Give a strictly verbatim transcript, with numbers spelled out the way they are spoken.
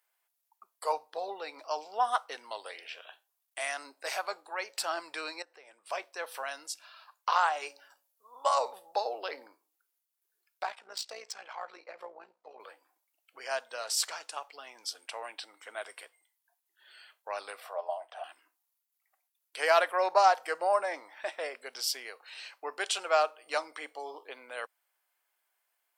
go bowling a lot in Malaysia, and they have a great time doing it. They invite their friends. I love bowling. Back in the States, I'd hardly ever went bowling. We had uh, Skytop Lanes in Torrington, Connecticut, where I lived for a long time. Chaotic Robot, good morning. Hey, good to see you. We're bitching about young people in their